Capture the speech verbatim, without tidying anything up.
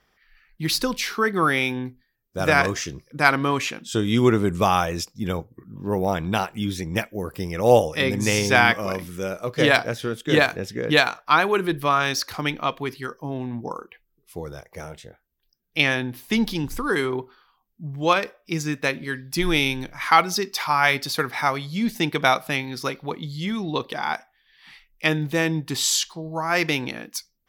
you're still triggering that, that emotion. That emotion. So you would have advised, you know, Rowan not using networking at all in exactly. the name of the. Okay, yeah. that's that's good. Yeah. That's good. Yeah, I would have advised coming up with your own word for that. Gotcha. And thinking through what is it that you're doing? How does it tie to sort of how you think about things, like what you look at, and then describing it